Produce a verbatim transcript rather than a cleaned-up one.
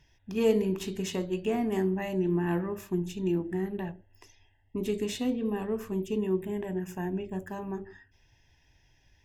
Je, ni mchekeshaji gani ambaye ni maarufu nchini Uganda? Mchekeshaji maarufu nchini Uganda anafahamika kama